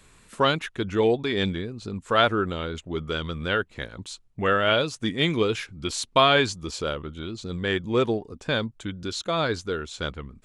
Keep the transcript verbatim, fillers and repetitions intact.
French cajoled the Indians and fraternized with them in their camps, whereas the English despised the savages and made little attempt to disguise their sentiments.